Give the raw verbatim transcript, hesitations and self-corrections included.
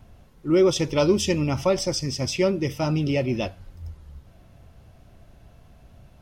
Luego se traduce en una falsa sensación de familiaridad.